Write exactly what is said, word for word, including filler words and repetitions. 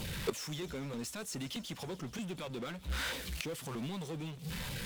fouiller quand même dans les stats, c'est l'équipe qui provoque le plus de pertes de balles, qui offre le moins de rebonds